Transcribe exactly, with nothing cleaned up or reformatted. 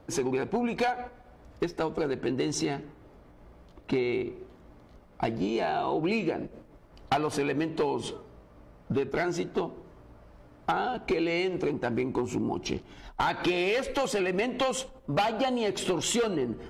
Seguridad Pública, esta otra dependencia que allí obligan a los elementos de tránsito a que le entren también con su moche, a que estos elementos vayan y extorsionen,